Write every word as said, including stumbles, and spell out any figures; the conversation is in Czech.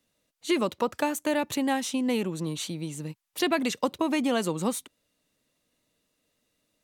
Život podcastera přináší nejrůznější výzvy. Třeba když odpovědi lezou z hostů.